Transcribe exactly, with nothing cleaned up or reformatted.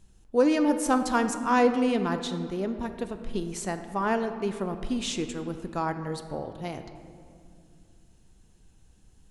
William had sometimes idly imagined the impact of a pea sent violently from a pea shooter with the gardener's bald head.